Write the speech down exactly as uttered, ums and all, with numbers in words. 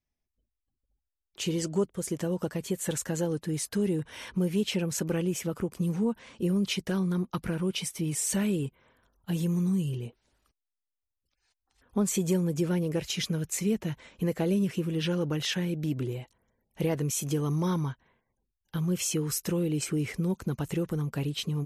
Через год после того, как отец рассказал эту историю, мы вечером собрались вокруг него, и он читал нам о пророчестве Исаии о Еммануиле. Он сидел на диване горчичного цвета, и на коленях его лежала большая Библия. Рядом сидела мама, а мы все устроились у их ног на потрепанном коричневом